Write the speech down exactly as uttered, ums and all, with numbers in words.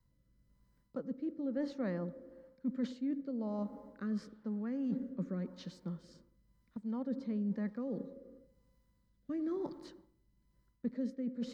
But the people of Israel, who pursued the law as the way of righteousness, have not attained their goal. Why not? Because they pursued